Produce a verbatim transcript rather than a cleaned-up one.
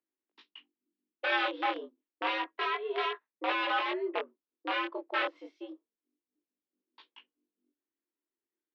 Ehi, na-ata ahịhịa na-agba ndụ n'akụkụ osisi.